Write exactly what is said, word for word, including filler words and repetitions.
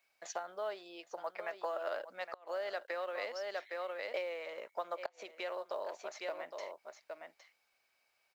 pensando y como que me, acordé, me acordé de la peor vez, de la peor vez eh, cuando eh, casi pierdo todo, casi básicamente. Pierdo todo, básicamente.